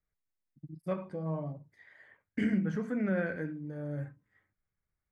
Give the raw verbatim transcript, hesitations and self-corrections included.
بالظبط اه. بشوف ان ال-